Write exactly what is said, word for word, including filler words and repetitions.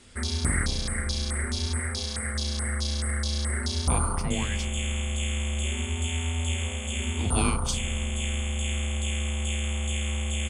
On point. Alert.